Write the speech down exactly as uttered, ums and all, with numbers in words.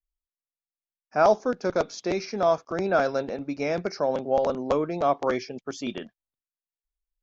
Halford took up station off Green Island and began patrolling while unloading operations proceeded.